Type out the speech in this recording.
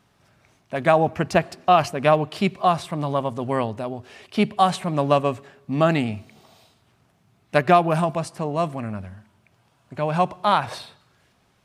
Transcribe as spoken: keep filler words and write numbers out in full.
That God will protect us, that God will keep us from the love of the world, that will keep us from the love of money, that God will help us to love one another, that God will help us